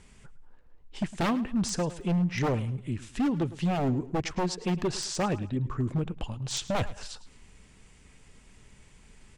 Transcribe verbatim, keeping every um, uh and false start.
He found himself enjoying a field of view which was a decided improvement upon Smith's.